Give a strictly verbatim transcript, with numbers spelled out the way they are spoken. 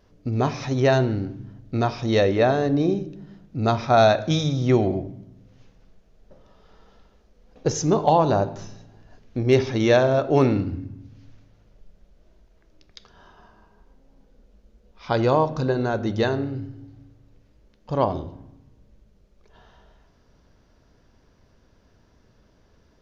محيا محييان محائي. اسم آلة محياء. hayo qilinadigan qurol.